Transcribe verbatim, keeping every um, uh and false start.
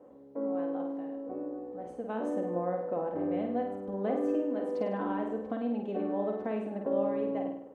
Oh, I love that. Less of us and more of God. Amen. Let's bless him. Let's turn our eyes upon him and give him all the praise and the glory that